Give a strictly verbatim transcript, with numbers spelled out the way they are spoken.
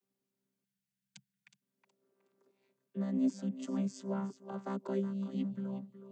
Nani su choice wa, afakai iblo.